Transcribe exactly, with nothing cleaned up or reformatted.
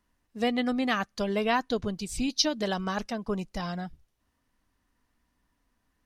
Venne nominato legato pontificio della Marca Anconitana.